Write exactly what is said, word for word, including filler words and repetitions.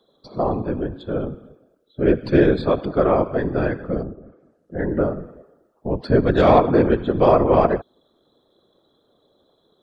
ਸਥਾਨ ਦੇ ਵਿੱਚ। ਸੋ ਇੱਥੇ ਸਤਕਰਾ ਪੈਂਦਾ ਇੱਕ ਪਿੰਡ, ਉੱਥੇ ਬਾਜ਼ਾਰ ਦੇ ਵਿੱਚ ਵਾਰ ਵਾਰ